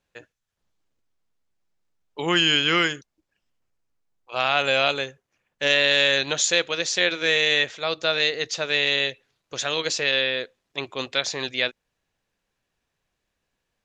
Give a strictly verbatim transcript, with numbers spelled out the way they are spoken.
Uy, uy, uy. Vale, vale. Eh, no sé, puede ser de flauta de, hecha de, pues algo que se encontrase en el día a día.